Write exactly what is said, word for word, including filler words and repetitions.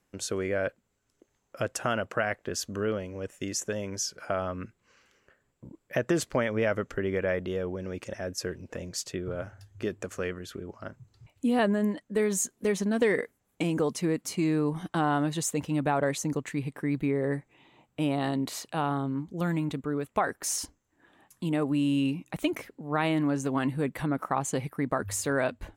So we got a ton of practice brewing with these things. Um, at this point, we have a pretty good idea when we can add certain things to uh, get the flavors we want. Yeah, and then there's there's another angle to it too. Um, I was just thinking about our Single Tree Hickory beer and um, learning to brew with barks. You know, we I think Ryan was the one who had come across a hickory bark syrup